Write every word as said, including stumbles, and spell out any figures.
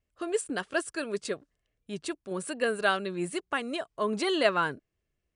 ہُمِس نفرس کُن وٕچھِو۔ یہِ چھُ پونٛسہٕ گنزراونہٕ وِزِ پنٛنہِ اوٚنگجن لیوان۔